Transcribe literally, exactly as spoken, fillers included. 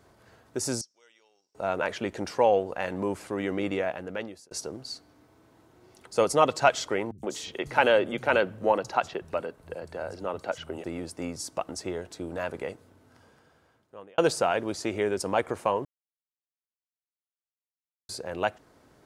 This is where you'll um, actually control and move through your media and the menu systems. So it's not a touch screen, which it kind of you kind of want to touch it, but it, it uh, is not a touch screen. You have to use these buttons here to navigate. And on the other side, we see here there's a microphone and lecture.